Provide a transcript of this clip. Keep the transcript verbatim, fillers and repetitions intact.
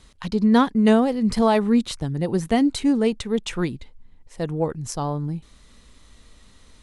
"I did not know it until I reached them, and it was then too late to retreat," said Wharton solemnly.